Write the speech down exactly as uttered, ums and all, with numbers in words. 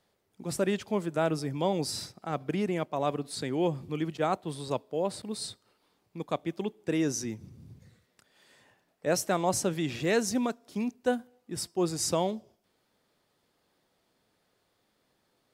Gostaria de convidar os irmãos a abrirem a palavra do Senhor no livro de Atos dos Apóstolos, no capítulo treze. Esta é a nossa vigésima quinta exposição